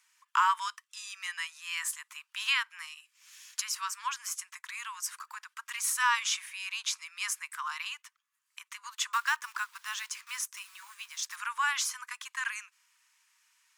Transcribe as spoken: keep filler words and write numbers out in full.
А вот именно если ты бедный, у тебя есть возможность интегрироваться в какой-то потрясающий фееричный местный колорит, и ты, будучи богатым, как бы даже этих мест и не увидишь. Ты врываешься на какие-то рынки.